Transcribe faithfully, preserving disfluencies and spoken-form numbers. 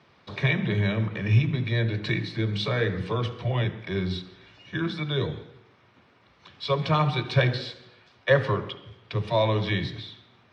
came to him, and he began to teach them, saying, the first point is, here's the deal. Sometimes it takes effort to follow Jesus.